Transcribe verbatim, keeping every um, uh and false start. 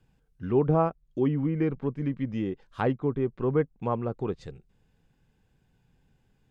লোঢা ওই উইলের প্রতিলিপি দিয়ে হাইকোর্টে প্রবেট মামলা করেছেন।